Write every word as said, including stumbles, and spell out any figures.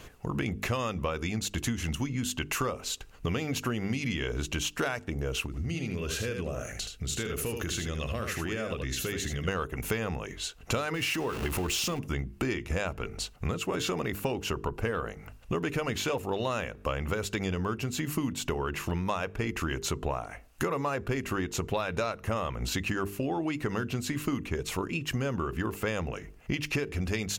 We're being conned by the institutions we used to trust. The mainstream media is distracting us with meaningless headlines instead of focusing on the harsh realities facing American families. Time is short before something big happens, and that's why so many folks are preparing. They're becoming self-reliant by investing in emergency food storage from My Patriot Supply. Go to my patriot supply dot com and secure four-week emergency food kits for each member of your family. Each kit contains